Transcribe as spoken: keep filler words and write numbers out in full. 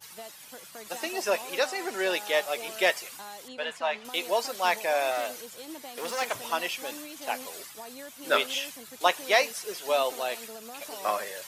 That, for, for example, the thing is, like, he doesn't even really get, like, he gets it, uh, but it's like, it wasn't like a, it wasn't like a punishment tackle, no. Which, like, Yates as well, like, oh yeah,